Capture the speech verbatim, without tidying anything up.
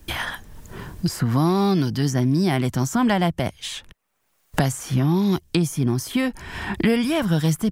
Souvent, nos deux amis allaient ensemble à la pêche. Patient et silencieux, le lièvre restait